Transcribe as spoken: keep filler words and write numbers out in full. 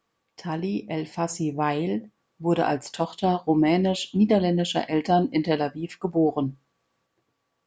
Tali Elfassi-Weijl wurde als Tochter rumänisch-niederländischer Eltern in Tel Aviv geboren.